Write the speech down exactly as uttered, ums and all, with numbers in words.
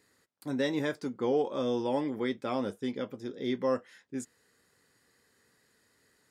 And then you have to go a long way down, I think up until A bar. This